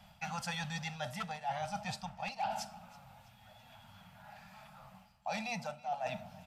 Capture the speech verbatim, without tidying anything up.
यो दुई दिनमा जे भइरहेको छ त्यस्तो भइरहेको छ। अहिले जनतालाई